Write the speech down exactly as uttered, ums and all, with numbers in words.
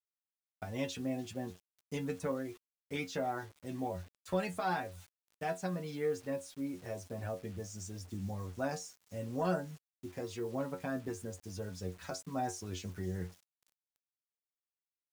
financial management, inventory, H R, and more. twenty-five. That's how many years NetSuite has been helping businesses do more with less. And one, because your one-of-a-kind business deserves a customized solution for your